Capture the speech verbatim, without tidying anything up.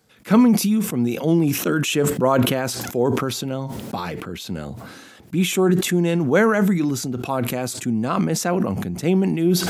Coming to you from the only third shift broadcast for personnel, by personnel. Be sure to tune in wherever you listen to podcasts to not miss out on containment news